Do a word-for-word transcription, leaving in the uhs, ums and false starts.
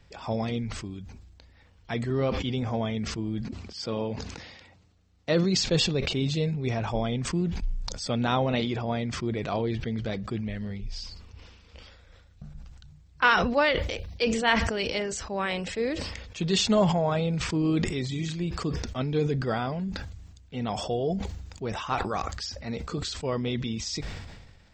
Hawaiian food. I grew up eating Hawaiian food, so every special occasion we had Hawaiian food. So now when I eat Hawaiian food, it always brings back good memories. Uh, what exactly is Hawaiian food? Traditional Hawaiian food is usually cooked under the ground in a hole with hot rocks, and it cooks for maybe six